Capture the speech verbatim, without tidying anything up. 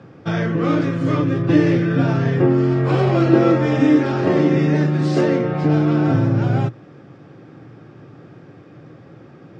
I'm running from the daylight. Oh, I love it and I hate it at the same time.